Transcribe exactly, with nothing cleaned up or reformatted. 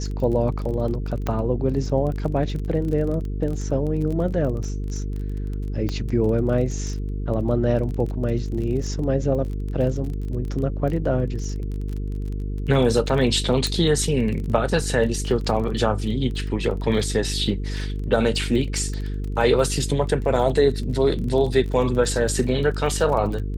colocam lá no catálogo, eles vão acabar te prendendo a atenção em uma delas. A H B O é mais... ela maneira um pouco mais nisso, mas ela preza muito na qualidade, assim. Não, exatamente. Tanto que, assim, várias séries que eu tava, já vi, tipo, já comecei a assistir da Netflix, aí eu assisto uma temporada e vou, vou ver quando vai sair a segunda cancelada.